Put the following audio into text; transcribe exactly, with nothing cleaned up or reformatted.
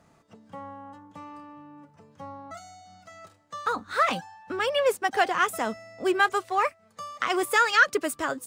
Oh, hi. My name is Makoto Aso. We met before? I was selling octopus pellets